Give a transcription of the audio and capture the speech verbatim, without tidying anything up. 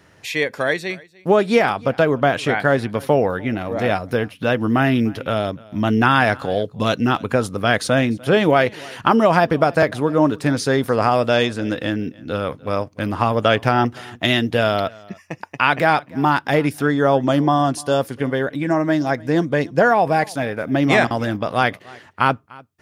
shit crazy? Well, yeah, but they were batshit right. crazy before, you know. Right. Yeah, they they remained uh, maniacal, but not because of the vaccine. So anyway, I'm real happy about that because we're going to Tennessee for the holidays and the in uh, well in the holiday time, and uh, I got my eighty-three year old Meemaw and stuff is going to be, you know what I mean? Like them, be, they're all vaccinated, Meemaw yeah. and all them, but like I.